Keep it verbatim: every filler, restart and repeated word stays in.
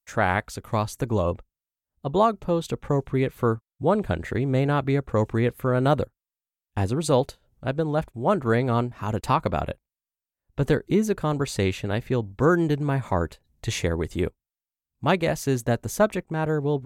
tracks across the globe, a blog post appropriate for one country may not be appropriate for another. As a result, I've been left wondering on how to talk about it. But there is a conversation I feel burdened in my heart to share with you. My guess is that the subject matter will